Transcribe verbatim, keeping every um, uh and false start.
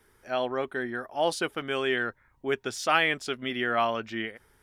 Al Roker, you're also familiar with the science of meteorology.